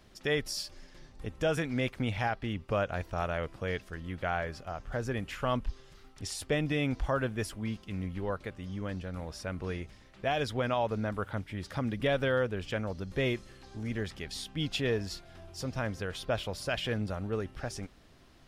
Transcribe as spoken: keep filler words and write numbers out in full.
States. It doesn't make me happy, but I thought I would play it for you guys. Uh, President Trump is spending part of this week in New York at the U N General Assembly. That is when all the member countries come together. There's general debate. Leaders give speeches. Sometimes there are special sessions on really pressing